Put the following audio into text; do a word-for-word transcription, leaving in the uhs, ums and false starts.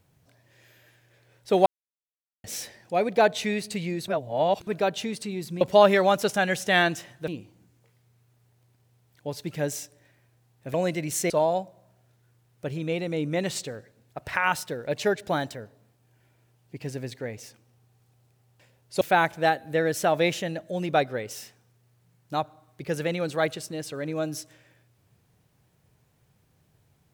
So why this? Why would God choose to use me? Why would God choose to use me? Well, Paul here wants us to understand the me. Well, it's because not only did he save Saul, but he made him a minister, a pastor, a church planter because of his grace. So the fact that there is salvation only by grace, not because of anyone's righteousness or anyone's